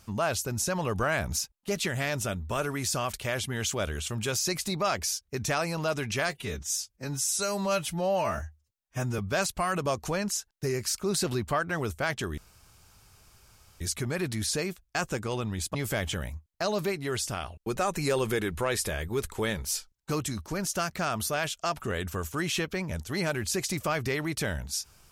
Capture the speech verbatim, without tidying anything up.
less than similar brands. Get your hands on buttery soft cashmere sweaters from just sixty bucks, Italian leather jackets, and so much more. And the best part about Quince, they exclusively partner with factories committed to safe, ethical, and responsible manufacturing. Elevate your style without the elevated price tag with Quince. Go to quince.com slash upgrade for free shipping and three sixty-five day returns.